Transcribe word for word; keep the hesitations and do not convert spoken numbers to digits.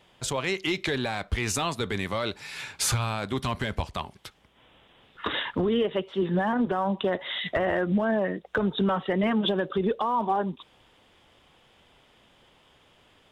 soirée et que la présence de bénévoles sera d'autant plus importante. Oui, effectivement. Donc, euh, moi, comme tu mentionnais, moi, j'avais prévu, ah, oh, on va avoir une